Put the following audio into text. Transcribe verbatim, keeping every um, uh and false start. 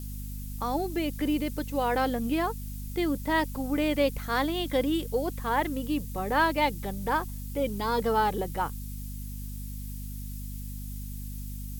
अऊं बेकरी दे पचोआड़ा लंघेआ ते उत्थै कूड़े दे ठालें करी ओह् थाह्‌र मिगी बड़ा गै गंदा ते नागवार लग्गा।